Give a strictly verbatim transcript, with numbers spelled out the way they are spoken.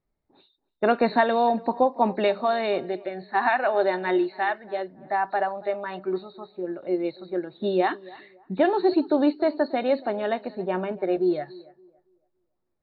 Creo que es algo un poco complejo de de pensar o de analizar, ya da para un tema incluso sociolo eh, de sociología. Yo no sé si tú viste esta serie española que se llama Entre vías.